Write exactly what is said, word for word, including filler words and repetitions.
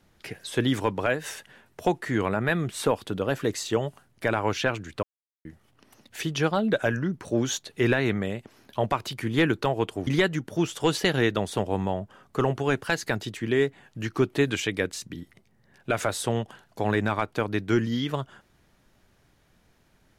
Ce livre bref procure la même sorte de réflexion qu'à la recherche du temps perdu. Fitzgerald a lu Proust et l'a aimé, en particulier le temps retrouvé. Il y a du Proust resserré dans son roman, que l'on pourrait presque intituler « Du côté de chez Gatsby ». La façon qu'ont les narrateurs des deux livres